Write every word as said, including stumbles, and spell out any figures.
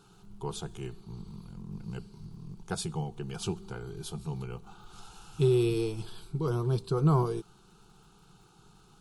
cosa que me, casi como que me asusta esos números. Eh, bueno, Ernesto, no...